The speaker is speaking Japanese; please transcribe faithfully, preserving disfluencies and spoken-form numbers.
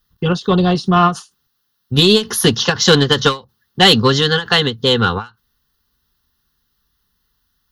よろしくお願いします。ディーエックス 企画書ネタ帳だいごじゅうななかいめテーマは、